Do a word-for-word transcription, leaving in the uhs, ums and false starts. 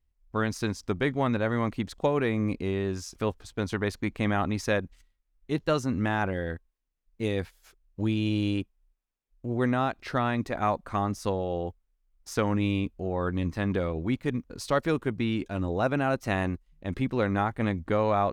For instance, the big one that everyone keeps quoting is Phil Spencer basically came out and he said, it doesn't matter if we, we're not trying to out-console Sony or Nintendo. We could, Starfield could be an eleven out of ten, and people are not going to go out